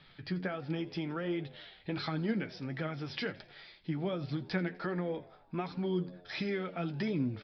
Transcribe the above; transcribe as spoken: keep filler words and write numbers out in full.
the two thousand eighteen raid in Khan Yunis in the Gaza Strip. He was Lieutenant Colonel Mahmoud Khir al-Din